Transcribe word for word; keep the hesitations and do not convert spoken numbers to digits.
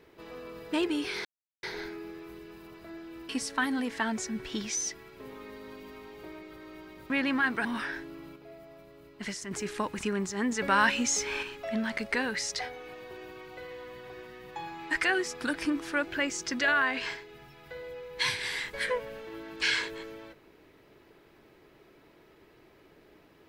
Maybe he's finally found some peace. Really, my brother. Ever since he fought with you in Zanzibar, he's been like a ghost. A ghost looking for a place to die.